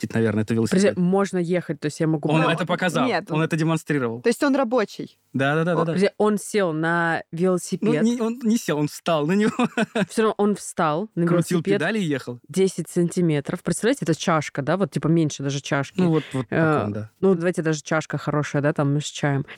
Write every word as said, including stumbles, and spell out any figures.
наверное, это велосипед. Можно ехать, то есть я могу... Он это показал, Нет, он... он это демонстрировал. То есть он рабочий? Да-да-да. Он сел на велосипед. Ну, не, он не сел, он встал на него. Все равно он встал на Крутил велосипед. Крутил педали и ехал. десять сантиметров. Представляете, это чашка, да? Вот типа меньше даже чашки. Ну вот, вот таком, да. Ну давайте даже чашка хорошая, да, там с чаем.